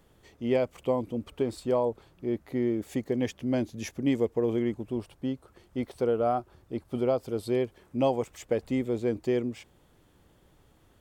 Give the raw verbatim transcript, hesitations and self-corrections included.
e é, portanto, um potencial que fica neste momento disponível para os agricultores de Pico e que trará e que poderá trazer novas perspectivas em termos